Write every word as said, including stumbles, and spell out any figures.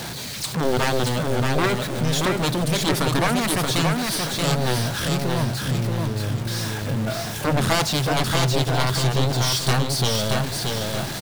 Onder andere Noord, die stopt met ontwikkeling van coronavaccin in Griekenland. Een publicatie van het G zeven-agentschap